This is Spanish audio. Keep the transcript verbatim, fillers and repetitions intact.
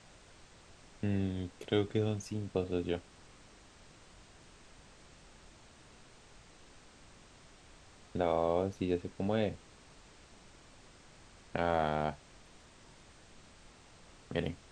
Mm, creo que son cinco pasos ya. No, sí, ya sé cómo es. Ah, miren.